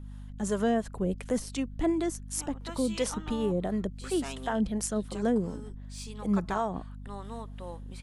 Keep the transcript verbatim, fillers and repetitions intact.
As of earthquake, the stupendous spectacle disappeared, and the priest found himself alone in the dark.